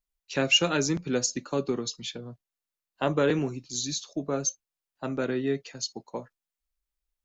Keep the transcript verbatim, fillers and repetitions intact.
کفش‌ها از این پلاستیک‌ها درست می‌شوند. هم برای محیط زیست خوب است، هم برای کسب و کار.